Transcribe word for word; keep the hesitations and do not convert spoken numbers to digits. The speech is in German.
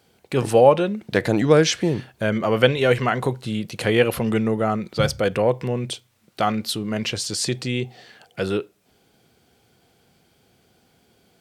geworden. Der kann überall spielen. Ähm, aber wenn ihr euch mal anguckt, die, die Karriere von Gündogan, sei es bei Dortmund, dann zu Manchester City, also